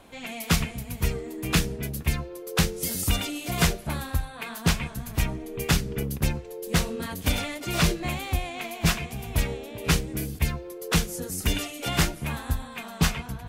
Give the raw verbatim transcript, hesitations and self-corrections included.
So sweet.